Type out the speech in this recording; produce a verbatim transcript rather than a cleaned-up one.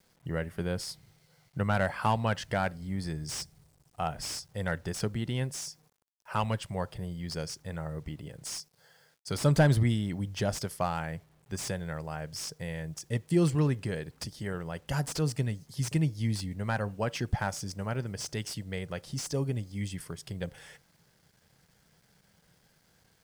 You ready for this? No matter how much God uses us in our disobedience, how much more can he use us in our obedience? So sometimes we we justify the sin in our lives, and it feels really good to hear like God still's gonna he's gonna use you no matter what your past is, no matter the mistakes you've made, like he's still gonna use you for his kingdom.